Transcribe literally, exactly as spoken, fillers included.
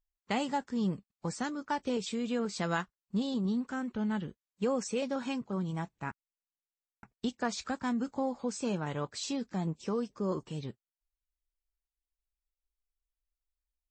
大学院、修課程修了者は、任意任官となる、要制度変更になった。以下歯科幹部候補生はろくしゅうかん教育を受ける。